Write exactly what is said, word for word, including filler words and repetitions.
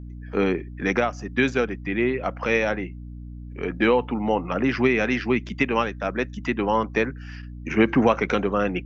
Euh, les gars, c'est deux heures de télé. Après, allez, euh, dehors tout le monde. Allez jouer, allez jouer. Quittez devant les tablettes, quittez devant un tel. Je ne vais plus voir quelqu'un devant un écran.